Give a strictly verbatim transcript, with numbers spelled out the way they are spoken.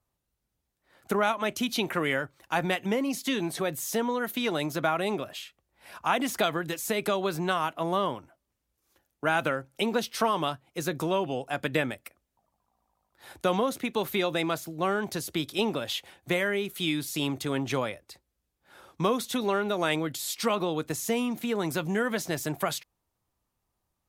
Throughout my teaching career, I've met many students who had similar feelings about English. I discovered that Seiko was not alone. Rather, English trauma is a global epidemic. Though most people feel they must learn to speak English, very few seem to enjoy it. Most who learn the language struggle with the same feelings of nervousness and frustration.